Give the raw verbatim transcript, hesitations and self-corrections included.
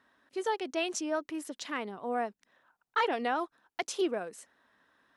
He's like a dainty old piece of china or a, I don't know, a tea rose.